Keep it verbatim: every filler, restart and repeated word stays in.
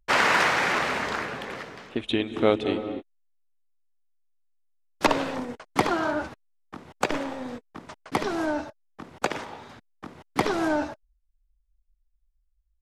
fifteen thirty.